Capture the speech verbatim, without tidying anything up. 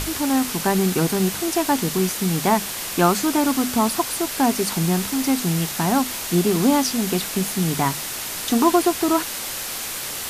터널 구간은 여전히 통제가 되고 있습니다. 여수대로부터 석수까지 전면 통제 중이니까요. 미리 우회하시는 게 좋겠습니다. 중부고속도로